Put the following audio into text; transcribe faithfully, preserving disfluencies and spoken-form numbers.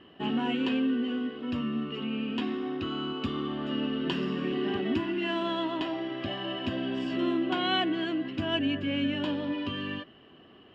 남아 있는 꿈들이 눈을 감으면 수많은 별이 되어